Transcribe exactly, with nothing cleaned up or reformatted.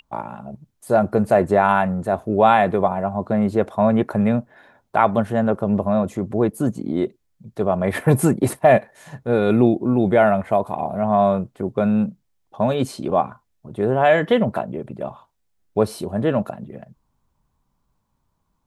啊，这样跟在家你在户外，对吧？然后跟一些朋友，你肯定大部分时间都跟朋友去，不会自己，对吧？没事儿自己在呃路路边儿上烧烤，然后就跟朋友一起吧。我觉得还是这种感觉比较好，我喜欢这种感觉。